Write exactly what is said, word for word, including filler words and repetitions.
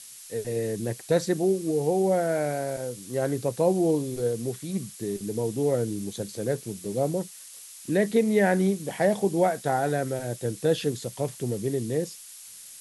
آه، نكتسبه، وهو يعني تطور مفيد لموضوع المسلسلات والدراما. لكن يعني هياخد وقت على ما تنتشر ثقافته ما بين الناس.